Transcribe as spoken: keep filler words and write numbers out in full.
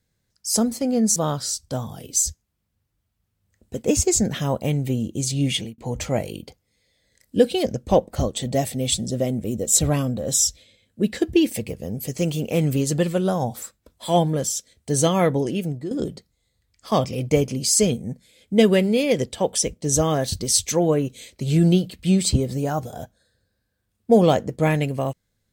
Something in Vas dies. But this isn't how envy is usually portrayed. Looking at the pop culture definitions of envy that surround us, we could be forgiven for thinking envy is a bit of a laugh, harmless, desirable, even good. Hardly a deadly sin, nowhere near the toxic desire to destroy the unique beauty of the other. More like the branding of our